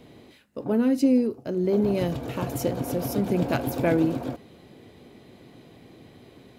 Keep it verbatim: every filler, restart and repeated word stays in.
But when I do a linear pattern, so something that's very